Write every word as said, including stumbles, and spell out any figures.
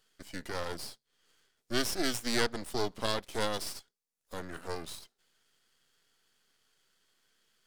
with you guys. This is the Ebb and Flow Podcast. I'm your host.